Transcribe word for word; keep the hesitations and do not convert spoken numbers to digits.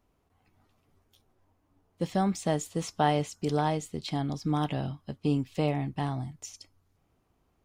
The film says this bias belies the channel's motto of being fair and balanced.